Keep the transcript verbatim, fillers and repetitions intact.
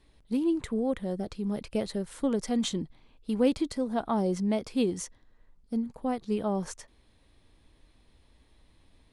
Leaning toward her that he might get her full attention, he waited till her eyes met his, then quietly asked,